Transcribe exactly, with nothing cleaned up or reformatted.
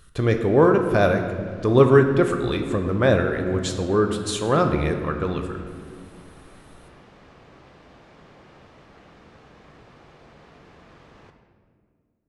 To make a word emphatic, deliver it differently from the manner in which the words surrounding it are delivered.